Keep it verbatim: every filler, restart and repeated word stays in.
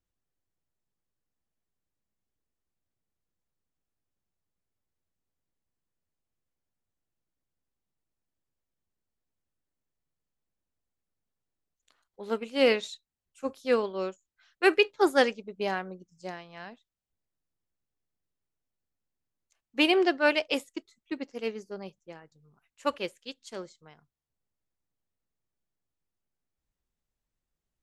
Olabilir. Çok iyi olur. Böyle bit pazarı gibi bir yer mi gideceğin yer? Benim de böyle eski tüplü bir televizyona ihtiyacım var. Çok eski, hiç çalışmayan.